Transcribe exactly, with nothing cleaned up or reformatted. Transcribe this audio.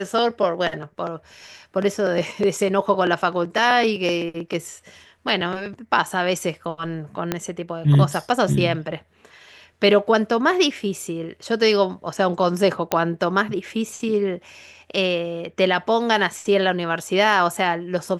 profesor por, bueno, por, por eso de, de ese enojo con la facultad y que, que es, bueno, pasa a veces con, con ese tipo de cosas, pasa siempre. Pero cuanto más difícil, yo te digo, o sea, un consejo, cuanto más difícil eh, te la pongan así en la universidad, o sea, los